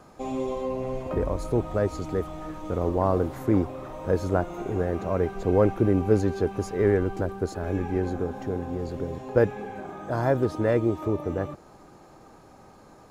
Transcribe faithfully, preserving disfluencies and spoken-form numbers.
There are still places left that are wild and free, places like in the Antarctic. So one could envisage that this area looked like this one hundred years ago, two hundred years ago. But I have this nagging thought in the back.